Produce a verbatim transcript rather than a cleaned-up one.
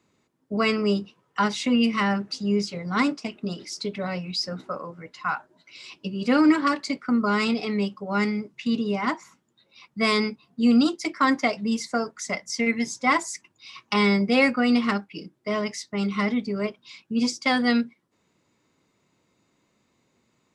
when we, I'll show you how to use your line techniques to draw your sofa over top. If you don't know how to combine and make one P D F, then you need to contact these folks at Service Desk, and they're going to help you. They'll explain how to do it. You just tell them,